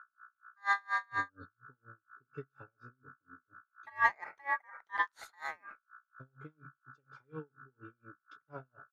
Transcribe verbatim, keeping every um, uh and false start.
그렇게 잘하지는 못합니다. 그냥 이제 가요, 뭐, 기타